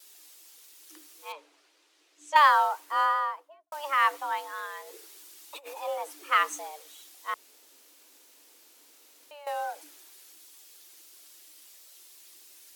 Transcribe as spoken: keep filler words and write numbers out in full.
Okay. So, uh, here's what we have going on in this passage. Uh, to